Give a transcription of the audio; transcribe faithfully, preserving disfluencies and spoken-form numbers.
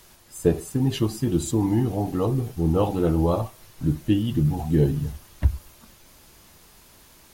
Cette sénéchaussée de Saumur englobe, au nord de la Loire, le pays de Bourgueil.